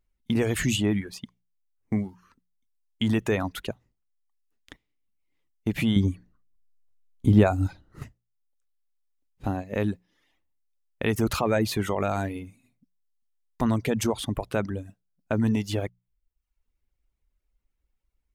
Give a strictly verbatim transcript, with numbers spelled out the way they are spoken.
il est réfugié lui aussi. Ou il était en tout cas. Et puis, il y a... Enfin, elle... Elle était au travail ce jour-là et pendant quatre jours, son portable a mené direct